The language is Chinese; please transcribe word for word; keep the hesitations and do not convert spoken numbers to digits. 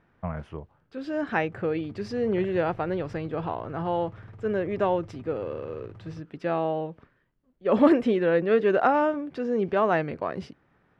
上来说，就是还可以，就是你就觉得反正有声音就好，然后真的遇到几个就是比较有问题的人，你就会觉得啊，就是你不要来也没关系。